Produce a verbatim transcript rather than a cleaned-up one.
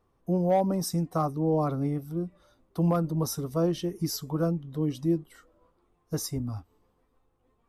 Um homem sentado ao ar livre, tomando uma cerveja e segurando dois dedos acima.